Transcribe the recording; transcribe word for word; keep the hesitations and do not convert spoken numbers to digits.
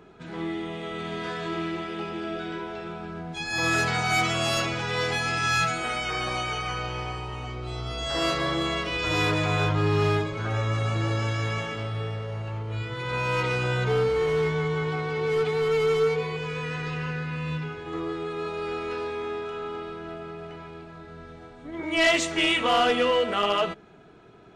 Nie śpiewają nad